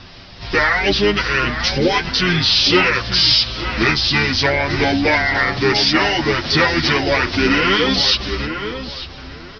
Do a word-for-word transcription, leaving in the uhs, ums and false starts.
thousand twenty-six. This is On the Line, the show that tells you like it is.